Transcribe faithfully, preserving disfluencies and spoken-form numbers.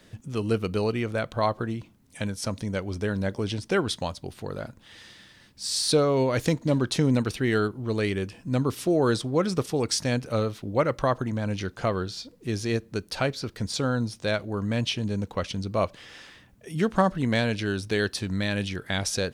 the livability of that property and it's something that was their negligence, they're responsible for that. So I think number two and number three are related. Number four is, what is the full extent of what a property manager covers? Is it the types of concerns that were mentioned in the questions above? Your property manager is there to manage your asset